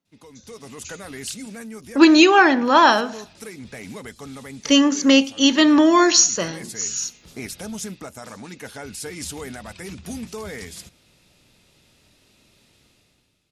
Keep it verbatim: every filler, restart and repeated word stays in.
Con todos los canales y un año de... When you are in love, things make even more sense. Estamos en Plaza Ramón y Cajal seis o en abatel punto es.